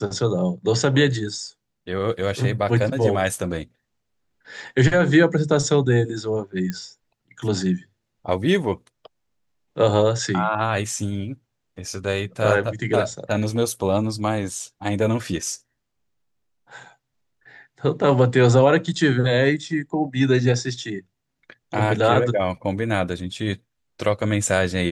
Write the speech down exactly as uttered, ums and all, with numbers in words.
Sensacional. Não sabia disso. Eu, eu achei Muito bacana bom. demais também. Eu já vi a apresentação deles uma vez, inclusive. Ao vivo? Aham, sim. Ah, aí sim. Esse daí Ah, tá, é tá, muito tá, engraçado. tá nos meus planos, mas ainda não fiz. Então tá, Matheus, a hora que tiver, a gente combina de assistir. Ah, que Combinado? legal, combinado. A gente troca mensagem